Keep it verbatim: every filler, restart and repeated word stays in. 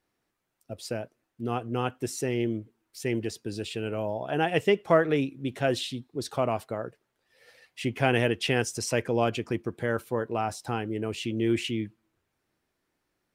upset, not, not the same, same disposition at all. And I, I think partly because she was caught off guard. She kind of had a chance to psychologically prepare for it last time. You know, she knew she